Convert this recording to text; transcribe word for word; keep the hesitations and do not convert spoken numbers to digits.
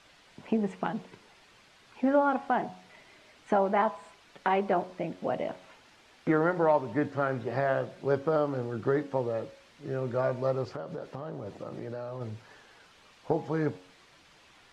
He was fun. He was a lot of fun. So that's, I don't think, what if. You remember all the good times you had with them, and we're grateful that, you know, God let us have that time with them, you know, and hopefully